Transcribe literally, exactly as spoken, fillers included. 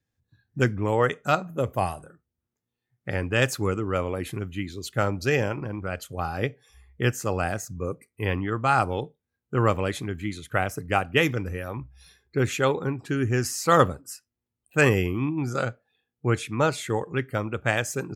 the glory of the Father. And that's where the revelation of Jesus comes in, and that's why it's the last book in your Bible, the revelation of Jesus Christ that God gave unto him to show unto his servants things uh, which must shortly come to pass. And